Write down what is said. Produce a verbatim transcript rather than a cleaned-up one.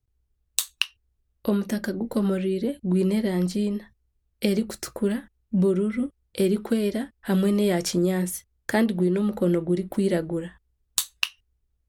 Omutaka gukomoriire gwine erangi ina: erikutukura, bururu, erikwera hamwe n'eya kinyaasi kandi gwine omukono gurikwiragura.